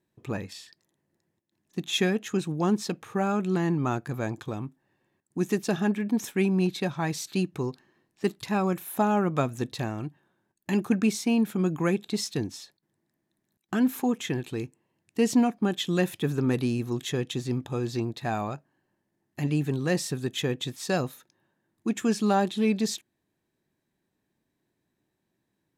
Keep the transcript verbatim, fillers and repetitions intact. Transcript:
place. The church was once a proud landmark of Anklam, with its one hundred three metre high steeple that towered far above the town and could be seen from a great distance. Unfortunately, there's not much left of the medieval church's imposing tower, and even less of the church itself, which was largely destroyed.